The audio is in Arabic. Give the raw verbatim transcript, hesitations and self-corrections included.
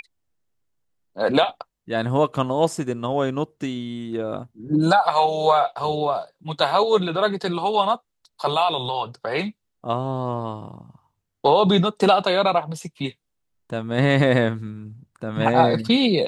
آه، لا. يعني هو كان قاصد ان هو ينط ي... لا، هو هو متهور لدرجة اللي هو نط خلاه على الله، انت فاهم. اه وهو بينط لقى طيارة راح مسك فيها. تمام. تمام. في